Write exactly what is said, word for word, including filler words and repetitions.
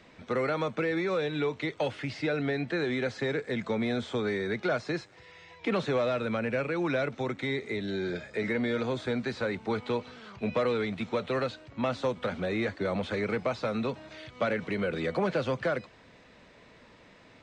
Programa previo en lo que oficialmente debiera ser el comienzo de, de clases, que no se va a dar de manera regular porque el, el gremio de los docentes ha dispuesto un paro de veinticuatro horas, más otras medidas que vamos a ir repasando para el primer día. ¿Cómo estás, Oscar?